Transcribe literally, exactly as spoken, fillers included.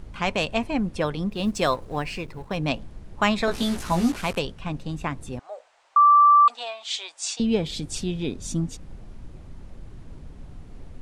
台北 F M 九零点九，我是涂惠美，欢迎收听《从台北看天下》节目。今天是七月十七日，星期